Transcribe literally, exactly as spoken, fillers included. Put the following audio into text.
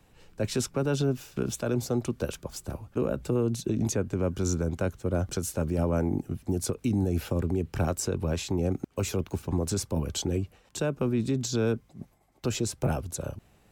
Tak się składa, że w Starym Sączu też powstał. Była to inicjatywa prezydenta, która przedstawiała w nieco innej formie pracę właśnie ośrodków pomocy społecznej. Trzeba powiedzieć, że to się sprawdza.